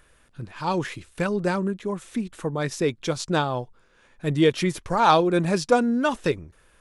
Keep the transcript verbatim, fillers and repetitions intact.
And how she fell down at your feet for my sake just now, and yet she's proud and has done nothing.